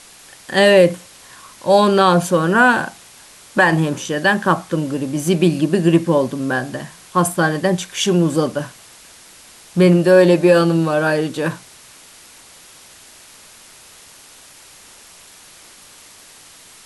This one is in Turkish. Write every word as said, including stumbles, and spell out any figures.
Evet. Ondan sonra ben hemşireden kaptım gribi. Zibil gibi grip oldum ben de. Hastaneden çıkışım uzadı. Benim de öyle bir anım var ayrıca.